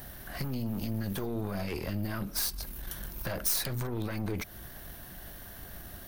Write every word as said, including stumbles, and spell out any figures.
hanging in the doorway announced that several language